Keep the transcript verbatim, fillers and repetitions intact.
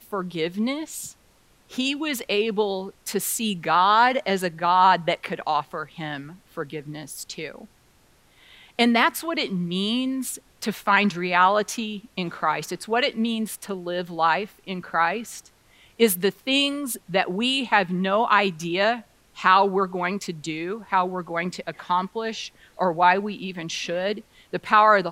forgiveness, he was able to see God as a God that could offer him forgiveness too. And that's what it means to find reality in Christ. It's what it means to live life in Christ, is the things that we have no idea how we're going to do, how we're going to accomplish, or why we even should. The power of the